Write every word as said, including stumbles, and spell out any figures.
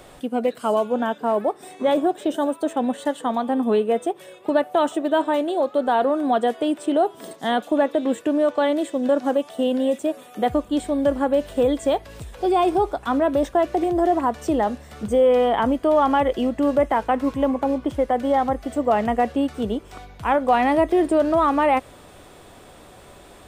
কিভাবে খাওয়াবো না খাওয়াবো। যাই হোক সে সমস্ত সমস্যার সমাধান হয়ে গেছে, খুব একটা অসুবিধা হয়নি। ও তো দারুণ মজাতেই ছিল, খুব একটা দুষ্টুমিও করেনি, সুন্দরভাবে খেয়ে নিয়েছে। দেখো কি সুন্দরভাবে খেলছে। তো যাই হোক আমরা বেশ কয়েকটা দিন ধরে ভাবছিলাম যে আমি তো আমার ইউটিউবে টাকা ঢুকলে মোটামুটি সেটা দিয়ে আমার কিছু গয়নাগাটি কিনি, আর গয়নাগাটির জন্য আমার এক